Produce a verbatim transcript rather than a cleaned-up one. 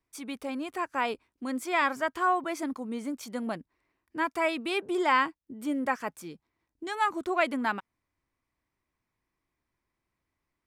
सिबिथायनि थाखाय मोनसे आरजाथाव बेसेनखौ मिजिं थिदोंमोन, नाथाय बे बिलआ दिन दाखाथि! नों आंखौ थगायदों नामा?